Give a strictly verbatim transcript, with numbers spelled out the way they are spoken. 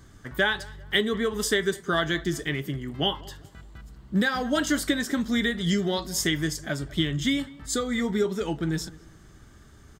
like that, and you'll be able to save this project as anything you want. Now, once your skin is completed, you want to save this as a P N G, so you'll be able to open this